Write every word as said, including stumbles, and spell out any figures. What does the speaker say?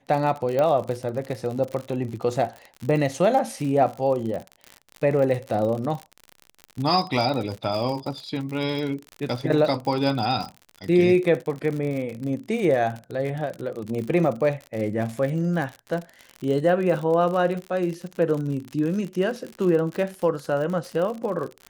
tan apoyado a pesar de que sea un deporte olímpico. O sea, Venezuela sí apoya, pero el Estado no. No, claro, el Estado casi siempre, Yo- casi que la- nunca apoya nada aquí. Sí, que porque mi, mi tía, la hija, la- mi prima, pues, ella fue gimnasta y ella viajó a varios países, pero mi tío y mi tía se tuvieron que esforzar demasiado por,